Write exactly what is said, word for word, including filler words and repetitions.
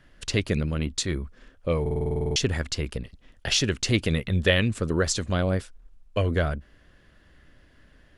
taken the money too. Oh, I should have taken it. I should have taken it, and then for the rest of my life, oh God.